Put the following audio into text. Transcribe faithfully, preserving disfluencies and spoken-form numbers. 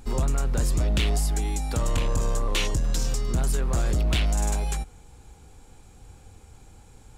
Вона дасть мені свій топ, називають мене